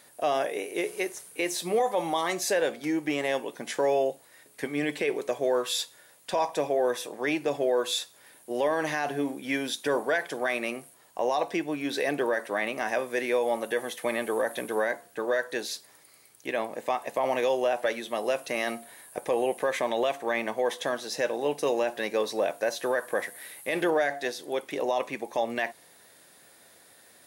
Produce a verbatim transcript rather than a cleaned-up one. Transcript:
Uh, it, it's, it's more of a mindset of you being able to control, communicate with the horse, talk to horse, read the horse, learn how to use direct reining. A lot of people use indirect reining. I have a video on the difference between indirect and direct. Direct is, you know, if I, if I want to go left, I use my left hand. I put a little pressure on the left rein. The horse turns his head a little to the left and he goes left. That's direct pressure. Indirect is what a lot of people call neck.